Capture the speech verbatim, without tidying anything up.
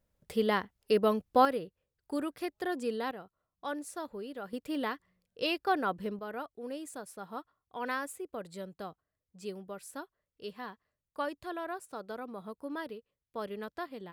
ଥିଲା ଏବଂ ପରେ କୁରୁକ୍ଷେତ୍ର ଜିଲ୍ଲାର ଅଂଶ ହୋଇ ରହିଥିଲା ଏକ ନଭେମ୍ବର ଉଣେଇଶ ଶହ ଅଣାଅଶୀ ପର୍ଯ୍ୟନ୍ତ, ଯେଉଁ ବର୍ଷ ଏହା କୈଥଲର ସଦର ମହକୁମାରେ ପରିଣତ ହେଲା ।